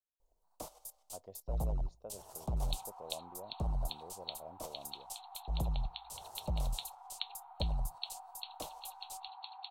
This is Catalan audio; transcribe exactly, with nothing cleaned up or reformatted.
Aquesta és la llista dels presidents de Colòmbia i també de la Gran Colòmbia.